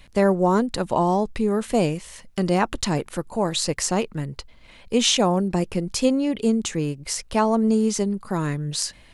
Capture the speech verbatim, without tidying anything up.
Their want of all pure faith and appetite for coarse excitement is shown by continued intrigues, calumnies, and crimes.